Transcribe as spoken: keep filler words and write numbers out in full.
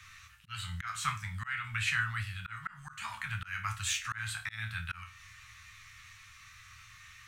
Listen, got something great I'm going to be sharing with you today. Remember, we're talking today about the stress antidote.